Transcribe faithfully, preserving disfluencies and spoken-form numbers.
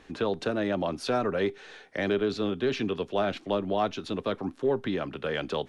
until ten a m on Saturday, and it is in addition to the flash flood watch. It's in effect from four p m today until